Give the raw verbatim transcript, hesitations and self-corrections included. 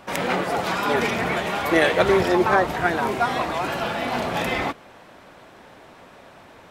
เนี่ยก็มีเป็นค่ายค่ายเรา